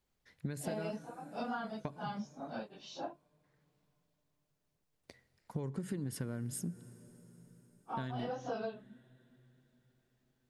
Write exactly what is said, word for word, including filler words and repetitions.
Mesela Ee, sen önermek ba- ister misin öyle bir şey? korku filmi sever misin? Aa, Yani evet severim.